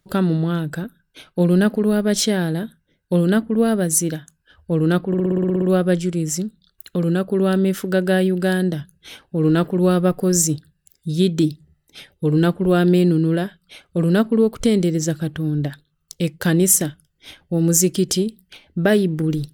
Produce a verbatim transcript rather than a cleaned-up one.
mu mwaka, olunaku lw'abakyala, olunaku lw'abazira, olunaku lw'abajulizi, olunaku lw'ameefuga ga Uganda, olunaku lw'abakozi, Yidi, olunaku lw'ameenunula, olunaku lw'okutendereza Katonda, ekkanisa, omuzikiti, Bayibuli.